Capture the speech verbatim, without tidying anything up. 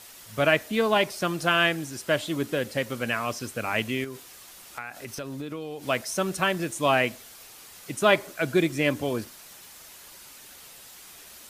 But I feel like sometimes, especially with the type of analysis that I do, uh, it's a little like sometimes it's like it's like a good example is